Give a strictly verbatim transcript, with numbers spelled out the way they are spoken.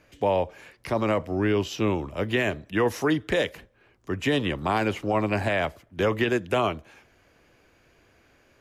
ball coming up real soon. Again, your free pick, Virginia, minus one and a half. They'll get it done.